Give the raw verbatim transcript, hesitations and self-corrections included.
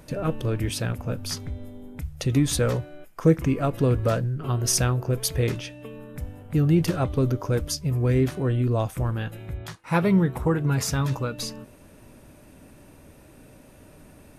to upload your sound clips. To do so, click the Upload button on the Sound Clips page. You'll need to upload the clips in WAV or U L A W format. Having recorded my sound clips,